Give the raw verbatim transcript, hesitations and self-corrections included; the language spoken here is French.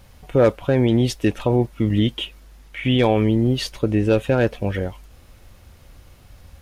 Peu après ministre des Travaux publics, puis en ministre des Affaires étrangères.